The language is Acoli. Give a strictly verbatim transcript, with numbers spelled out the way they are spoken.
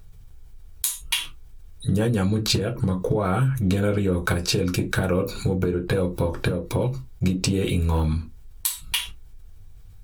nyanya mucek makwar gin aryo kacel ki karot mubedo te opok te opok gitye i ngom.